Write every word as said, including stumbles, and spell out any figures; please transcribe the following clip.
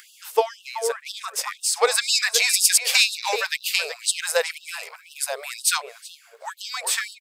authorities and politics. What does it mean that Jesus is king over the kings? What does that even mean? What does that mean? So we're going to